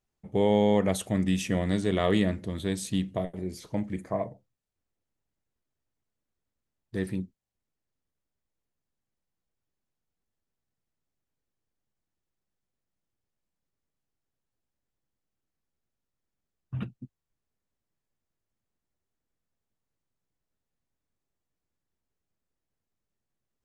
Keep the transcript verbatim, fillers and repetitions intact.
por las condiciones de la vida. Entonces sí, parce, es complicado. Defin-